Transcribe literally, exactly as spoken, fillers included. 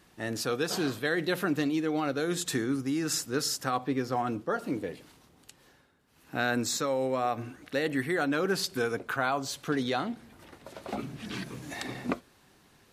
And so this is very different than either one of those two. These, this topic is on birthing vision. And so um, glad you're here. I noticed the, the crowd's pretty young.